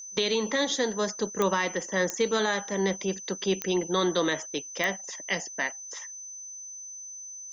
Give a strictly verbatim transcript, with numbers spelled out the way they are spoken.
Their intention was to provide a sensible alternative to keeping non-domestic cats as pets.